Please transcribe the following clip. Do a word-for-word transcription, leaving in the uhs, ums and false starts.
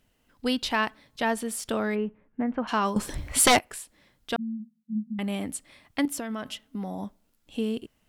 WeChat, Jazz's story, mental health, sex, job, finance, and so much more. Here